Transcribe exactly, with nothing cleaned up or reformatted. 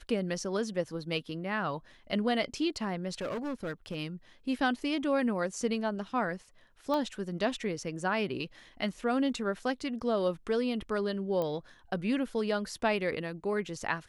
napkin Miss Elizabeth was making now, and when at tea-time Mister Oglethorpe came, he found Theodora North sitting on the hearth, flushed with industrious anxiety, and thrown into reflected glow of brilliant Berlin wool, a beautiful young spider in a gorgeous afghan